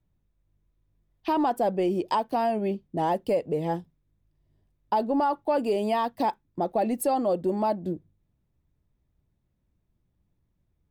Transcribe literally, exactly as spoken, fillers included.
Ha amatabeghị aka nri na aka ekpe ha. Agụmakwụkwọ ga-enye aka ma kwalite ọnọdụ mmadụ